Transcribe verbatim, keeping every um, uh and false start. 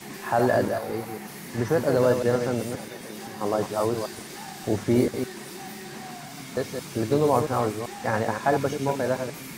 حل اداء بشويه ادوات زي مثلا لايت اوت، وفي اللي دول معروفين قوي يعني حل باش الموقع ده